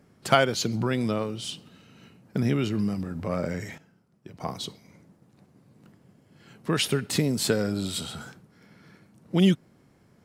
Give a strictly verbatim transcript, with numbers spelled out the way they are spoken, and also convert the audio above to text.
Titus and bring those. And he was remembered by the apostle. Verse thirteen says, when you